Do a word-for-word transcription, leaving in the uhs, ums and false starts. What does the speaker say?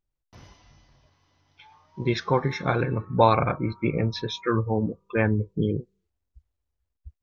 The Scottish island of Barra is the ancestral home of Clan MacNeill.